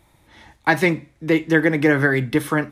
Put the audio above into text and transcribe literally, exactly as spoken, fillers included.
I think they, they're going to get a very different